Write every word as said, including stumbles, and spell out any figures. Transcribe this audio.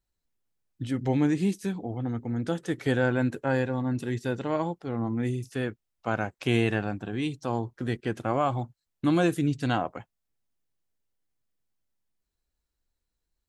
Yo, vos me dijiste, o bueno, me comentaste que era, la, ent- ah, era una entrevista de trabajo, pero no me dijiste para qué era la entrevista o de qué trabajo. No me definiste nada, pues.